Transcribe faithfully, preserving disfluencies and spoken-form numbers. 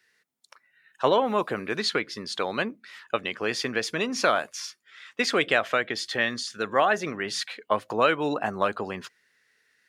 Hello and welcome to this week's instalment of Nucleus Investment Insights. This week our focus turns to the rising risk of global and local inflation.